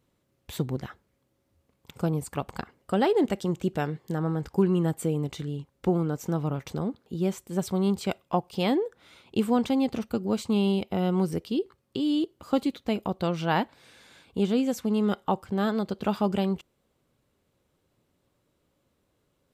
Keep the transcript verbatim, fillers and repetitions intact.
psu Buda. Koniec, kropka. Kolejnym takim tipem na moment kulminacyjny, czyli północ noworoczną, jest zasłonięcie okien i włączenie troszkę głośniej e, muzyki. I chodzi tutaj o to, że jeżeli zasłonimy okna, no to trochę ograniczymy